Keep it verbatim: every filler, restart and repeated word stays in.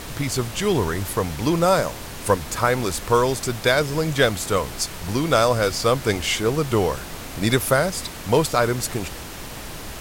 piece of jewelry from Blue Nile. From timeless pearls to dazzling gemstones, Blue Nile has something she'll adore. Need it fast? Most items can